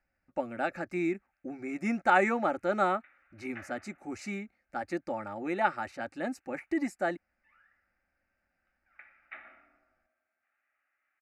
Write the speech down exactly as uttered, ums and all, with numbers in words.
पंगडाखातीर उमेदीन ताळयो मारतना जेम्साची खोशी ताच्या तोंडावयल्या हांशातल्यान स्पश्ट दिसताली.